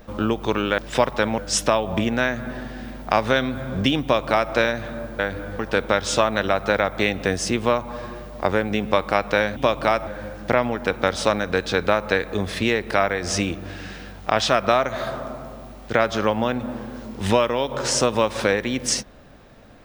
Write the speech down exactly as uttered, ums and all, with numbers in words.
lucrurile foarte mult stau bine. Avem, din păcate, multe persoane la terapie intensivă, avem, din păcate, păcat, prea multe persoane decedate în fiecare zi. Așadar, dragi români, vă rog să vă feriți